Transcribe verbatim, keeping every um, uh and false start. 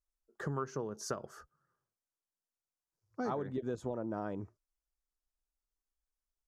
commercial itself. I, I would give this one a nine.